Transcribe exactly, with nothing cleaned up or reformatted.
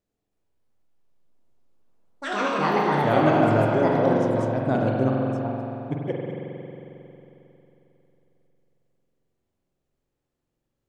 يا عم احنا على قدنا خالص، مساحتنا على قدنا خالص يا عم.